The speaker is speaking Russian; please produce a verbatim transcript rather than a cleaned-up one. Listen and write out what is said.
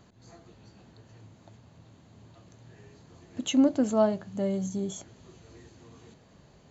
почему ты злая когда я здесь